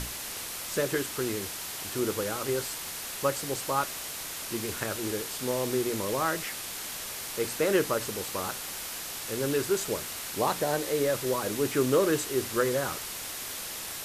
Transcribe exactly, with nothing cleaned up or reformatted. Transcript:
Center is pretty intuitively obvious. Flexible spot, you can have either small, medium, or large. Expanded flexible spot. And then there's this one, lock on A F wide, which you'll notice is grayed out.